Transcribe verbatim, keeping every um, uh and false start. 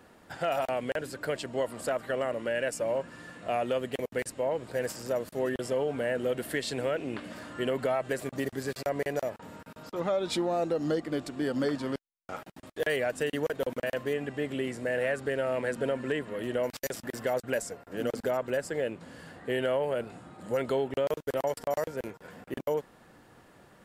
Uh, man, I'm just a country boy from South Carolina, man, that's all. I uh, love the game of baseball. I've been playing since I was four years old, man. Love to fish and hunt, and, you know, God bless me to be in the position I'm in now. So how did you wind up making it to be a major league? Hey, I tell you what, though, man, being in the big leagues, man, it has been, um, has been unbelievable. You know, it's, it's God's blessing. You know, it's God's blessing, and, you know, and one Gold Glove, and All-Stars, and, you know,